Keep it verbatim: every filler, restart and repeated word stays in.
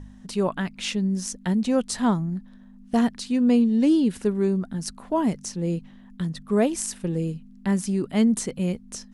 your actions and your tongue, that you may leave the room as quietly and gracefully as you enter it.